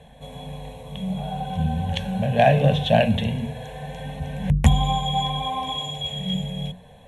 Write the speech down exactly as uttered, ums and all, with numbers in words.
The guy was chanting.